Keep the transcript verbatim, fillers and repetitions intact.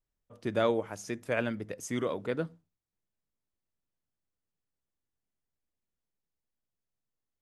جربت ده وحسيت فعلا بتأثيره او كده؟